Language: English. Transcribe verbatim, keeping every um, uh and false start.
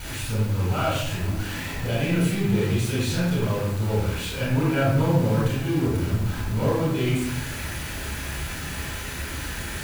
than the last two, and in a few days they sent them out of Clovis, and would have no more to do with them, nor would they